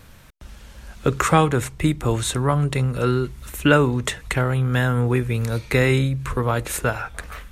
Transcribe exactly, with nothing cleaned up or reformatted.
A crowd of people surrounding a float carrying men waving a gay pride flag.